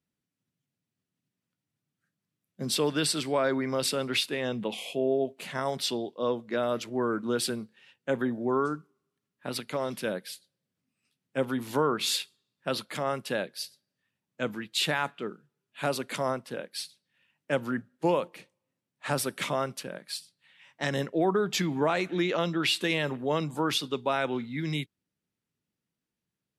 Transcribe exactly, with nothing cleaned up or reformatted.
And so this is why we must understand the whole counsel of God's word. Listen, every word has a context. Every verse has a context. Every chapter has a context. Every book has a context. And in order to rightly understand one verse of the Bible, you need